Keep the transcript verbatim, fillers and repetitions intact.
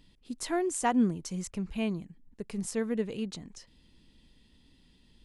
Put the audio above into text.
He turned suddenly to his companion, the conservative agent.